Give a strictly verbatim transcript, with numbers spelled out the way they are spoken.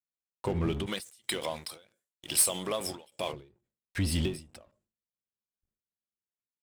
Comme le domestique rentrait, il sembla vouloir parler, puis il hésita.